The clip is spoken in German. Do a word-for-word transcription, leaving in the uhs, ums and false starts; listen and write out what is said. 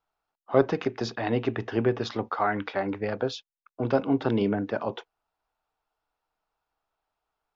Heute gibt es einige Betriebe des lokalen Kleingewerbes und ein Unternehmen der Automobilbranche.